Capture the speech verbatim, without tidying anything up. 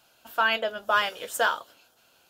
find them and buy them yourself.